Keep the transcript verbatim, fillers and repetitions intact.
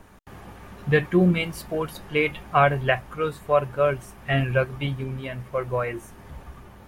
The two main sports played are lacrosse for girls and rugby union for boys.